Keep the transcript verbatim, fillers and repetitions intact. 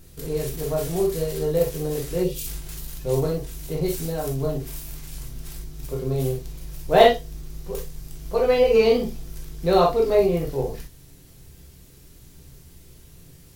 Er was moeite, dan legde men een fles, zo went, de hit me and went. Put them in. Well, put, put them in again. No, I put mine in first.